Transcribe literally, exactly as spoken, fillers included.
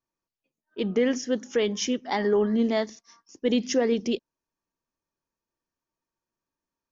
It deals with friendship and loneliness, spirituality.